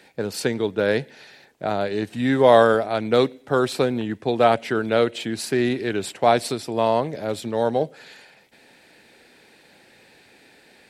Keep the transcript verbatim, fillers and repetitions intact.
in a single day. Uh, if you are a note person, you pulled out your notes, you see it is twice as long as normal.